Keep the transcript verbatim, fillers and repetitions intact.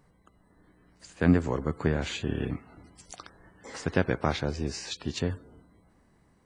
Stăteam de vorbă cu ea și stătea pe pașa, a zis, știi ce?